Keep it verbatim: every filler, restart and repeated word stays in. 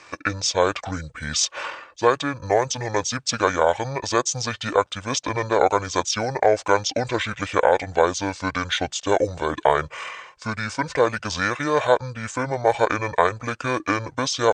Inside Greenpeace. Seit den neunzehnhundertsiebziger Jahren setzen sich die AktivistInnen der Organisation auf ganz unterschiedliche Art und Weise für den Schutz der Umwelt ein. Für die fünfteilige Serie hatten die FilmemacherInnen Einblicke in bisher